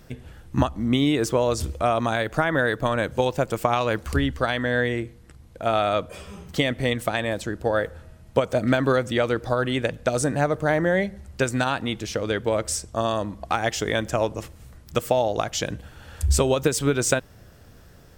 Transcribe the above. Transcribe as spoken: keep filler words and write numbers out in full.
My, me as well as uh, my primary opponent both have to file a pre-primary uh, campaign finance report, but that member of the other party that doesn't have a primary does not need to show their books um, actually until the, the fall election. So what this would essentially